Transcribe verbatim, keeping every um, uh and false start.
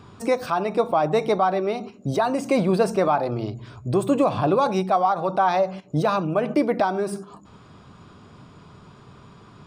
इसके खाने के फ़ायदे के बारे में यानी इसके यूजेस के बारे में। दोस्तों जो हलवा घी का वार होता है यह मल्टीविटामिन्स